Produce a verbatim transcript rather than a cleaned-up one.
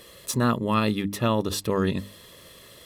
It's not why you tell the story.